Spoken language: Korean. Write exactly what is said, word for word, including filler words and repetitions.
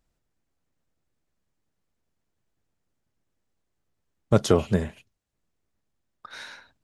맞죠? 네.